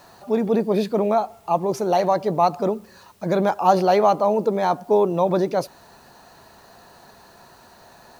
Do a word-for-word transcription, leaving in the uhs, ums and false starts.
पूरी पूरी कोशिश करूँगा आप लोग से लाइव आके बात करूँ। अगर मैं आज लाइव आता हूँ तो मैं आपको नौ बजे के